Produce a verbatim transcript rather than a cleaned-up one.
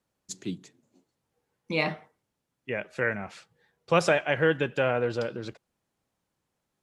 it's peaked. Yeah. Yeah, fair enough. Plus, I, I heard that uh, there's a there's a